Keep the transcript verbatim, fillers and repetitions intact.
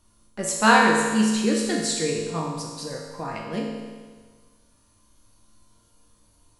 As far as East Houston Street, Holmes observed quietly.